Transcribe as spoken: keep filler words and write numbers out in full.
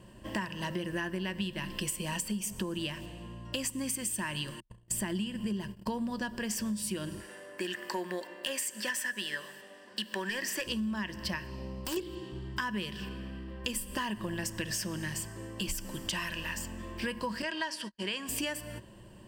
dar la verdad de la vida que se hace historia, es necesario salir de la cómoda presunción del cómo es ya sabido y ponerse en marcha, ir a ver, estar con las personas, escucharlas, recoger las sugerencias